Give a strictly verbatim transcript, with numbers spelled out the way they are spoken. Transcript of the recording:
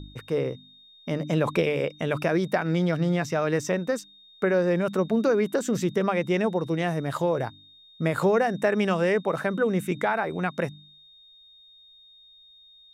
es que en, en, los que, en los que habitan niños, niñas y adolescentes, pero desde nuestro punto de vista es un sistema que tiene oportunidades de mejora. Mejora en términos de, por ejemplo, unificar algunas prestaciones